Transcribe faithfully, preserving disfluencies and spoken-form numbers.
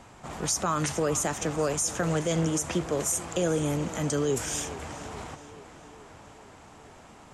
responds voice after voice from within these peoples, alien and aloof.